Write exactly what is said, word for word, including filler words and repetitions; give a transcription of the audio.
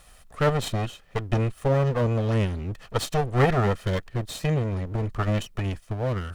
Crevices had been formed on the land. A still greater effect had seemingly been produced beneath the water.